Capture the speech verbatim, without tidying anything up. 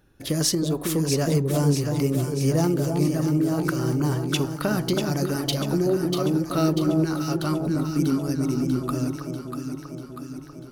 kyasinze okufugira ebbanga eddene era ng'agenda mu myaka ana kyokka ate alaga nti akomawo ku kalulu ka bonna akankumi bbiri mu abiri mu mukaaga.